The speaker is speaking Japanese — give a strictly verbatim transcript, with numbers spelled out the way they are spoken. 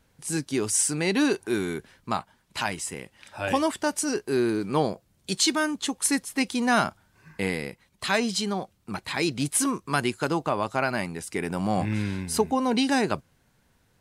続きを進める、まあ、体制、はい、このふたつの一番直接的な、えー、対峙の、まあ、対立までいくかどうかはわからないんですけれども、そこの利害が